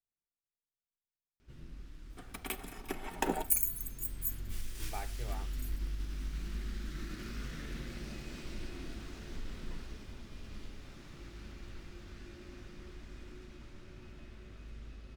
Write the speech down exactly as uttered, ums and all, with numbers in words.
Va que va.